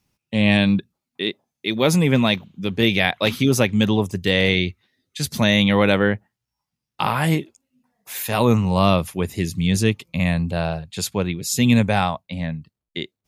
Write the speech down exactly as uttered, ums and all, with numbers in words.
and it it wasn't even like the big act. Like he was like middle of the day, just playing or whatever. I fell in love with his music and uh, just what he was singing about, and it